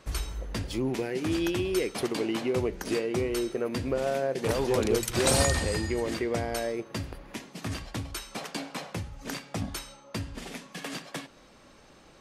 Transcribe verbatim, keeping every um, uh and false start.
जू भाई एक्सपोर्ट बली गया, बच जाएगा एक नंबर। थैंक यू आंटी भाई।